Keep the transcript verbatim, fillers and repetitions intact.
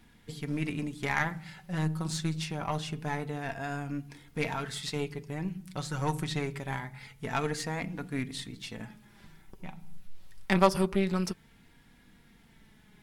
Dat je midden in het jaar uh, kan switchen als je bij, de, um, bij je ouders verzekerd bent. Als de hoofdverzekeraar je ouders zijn, dan kun je dus switchen. Ja. En wat hopen jullie dan te